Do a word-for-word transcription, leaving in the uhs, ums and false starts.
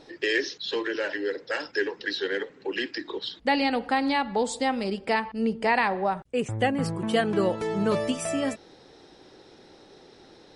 es sobre la libertad de los prisioneros políticos. Daliana Ocaña, Voz de América, Nicaragua. Están escuchando Noticias